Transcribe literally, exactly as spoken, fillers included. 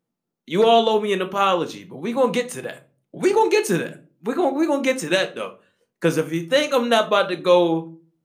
You all owe me an apology, but we're going to get to that. We're going to get to that. We're going we're gonna get to that, though. Because if you think I'm not about to go